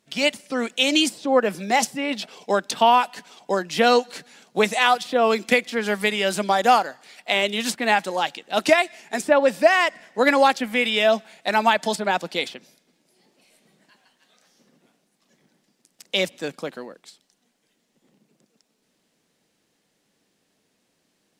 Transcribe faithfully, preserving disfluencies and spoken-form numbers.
get through any sort of message or talk or joke without showing pictures or videos of my daughter. And you're just gonna have to like it, okay? And so with that, we're gonna watch a video and I might pull some application. If the clicker works.